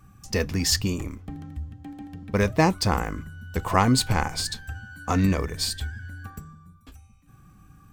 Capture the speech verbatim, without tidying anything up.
deadly scheme. But at that time, the crimes passed unnoticed.